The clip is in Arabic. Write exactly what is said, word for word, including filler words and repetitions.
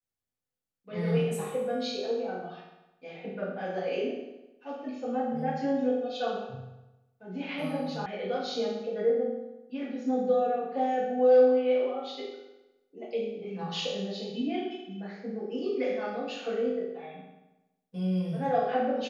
باي ذا واي امم. انا احب امشي قوي على البحر. يعني احب ابقى زهقانه، احط السماعات بتاعتي وانزل اتمشى على البحر. فدي حاجه مش اه. هيقدرش يعمل كده، لازم يلبس نظاره وكاب و- و- ومعرفش إيه. لا، ال- المش... صح. المشاهير مخنوقين لان ما عندهمش حريه التعامل. امم. فانا لو حد